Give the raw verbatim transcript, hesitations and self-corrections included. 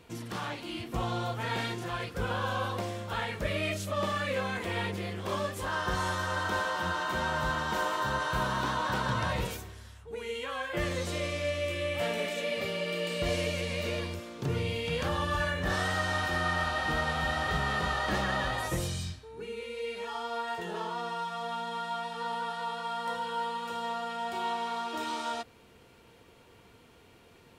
I evolve and I grow, I reach for your hand and hold tight. We are energy, energy. We are mass. We are love.